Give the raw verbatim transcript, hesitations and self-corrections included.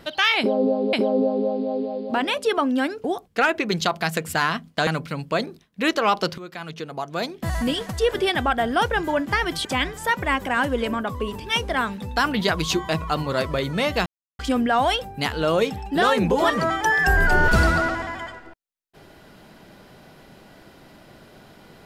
តែបើអ្នកជាបងញញក្រោយពីបញ្ចប់ការសិក្សាទៅនៅភ្នំពេញឬត្រឡប់ទៅធ្វើការនៅជនបទវិញនេះជាប្រធានបទដែលលយប្រាំបួនតែវិទ្យុច័ន្ទសប្តាហ៍ក្រោយវេលាម៉ោងដប់ពីរថ្ងៃត្រង់តាមរយៈវិទ្យុ เอฟ เอ็ม một không baមេហ្គាខ្ញុំលយអ្នកលយលយបួន